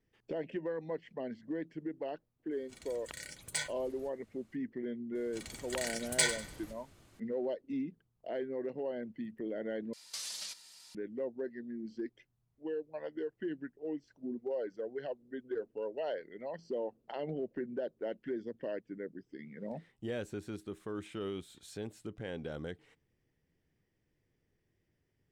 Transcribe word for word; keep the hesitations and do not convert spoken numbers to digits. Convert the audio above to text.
Thank you very much, man. It's great to be back playing for all the wonderful people in the Hawaiian Islands, you know. You know what, E? I know the Hawaiian people, and I know they love reggae music. We're one of their favorite old school boys, and we haven't been there for a while, you know? So I'm hoping that that plays a part in everything, you know? Yes, this is the first shows since the pandemic.